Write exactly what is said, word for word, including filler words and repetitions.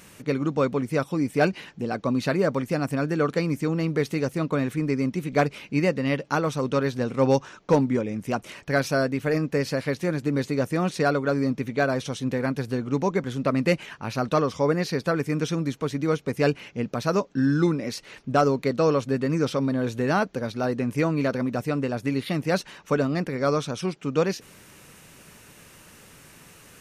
que el Grupo de Policía Judicial de la Comisaría de Policía Nacional de Lorca inició una investigación con el fin de identificar y detener a los autores del robo con violencia. Tras uh, diferentes uh, gestiones de investigación, se ha logrado identificar a esos integrantes del grupo que presuntamente asaltó a los jóvenes, estableciéndose un dispositivo especial el pasado lunes. Dado que todos los detenidos son menores de edad, tras la detención y la tramitación de las diligencias, fueron entregados a sus tutores